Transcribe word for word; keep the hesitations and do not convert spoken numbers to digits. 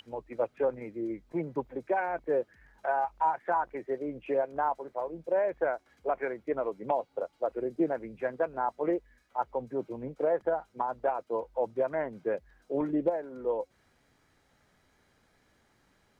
motivazioni di quintuplicate, uh, sa che se vince a Napoli fa un'impresa, la Fiorentina lo dimostra, la Fiorentina vincendo a Napoli ha compiuto un'impresa, ma ha dato ovviamente un livello